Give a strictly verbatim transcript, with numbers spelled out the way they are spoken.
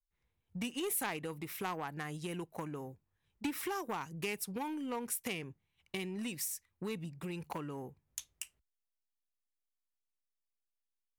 The inside of the flower na yellow color. The flower gets one long stem and leaves wey be green color.